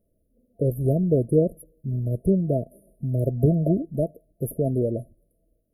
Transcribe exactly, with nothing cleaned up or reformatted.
Evian Boyer matunda marbungu bat ezean duela.